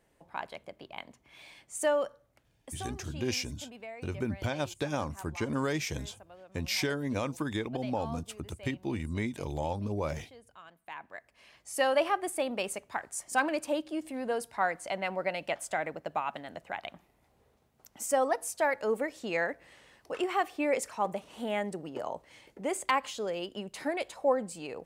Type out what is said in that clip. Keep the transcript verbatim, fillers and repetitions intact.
project at the end. So these are traditions that have been passed down for generations and sharing unforgettable moments with the people you meet along the way. On fabric. So they have the same basic parts. So I'm going to take you through those parts and then we're going to get started with the bobbin and the threading. So let's start over here. What you have here is called the hand wheel. This actually, you turn it towards you